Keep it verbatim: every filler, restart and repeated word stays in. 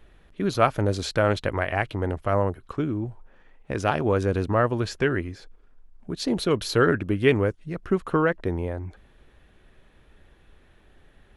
He was often as astonished at my acumen in following a clue as I was at his marvelous theories, which seemed so absurd to begin with, yet proved correct in the end.